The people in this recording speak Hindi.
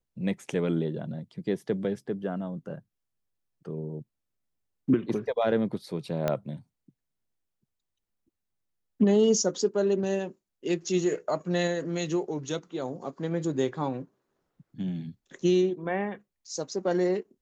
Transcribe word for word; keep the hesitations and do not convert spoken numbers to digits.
नेक्स्ट लेवल ले जाना है, क्योंकि स्टेप बाय स्टेप जाना होता है। तो बिल्कुल इसके बारे में कुछ सोचा है आपने? नहीं, सबसे पहले मैं एक चीज अपने में जो ऑब्जर्व किया हूँ, अपने में जो देखा हूँ हम्म कि मैं सबसे पहले